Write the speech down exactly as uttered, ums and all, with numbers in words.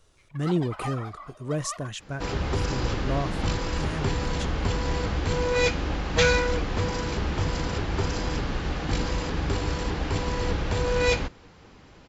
Many were killed, but the rest dashed back to the floor, laughing and glaring at each other.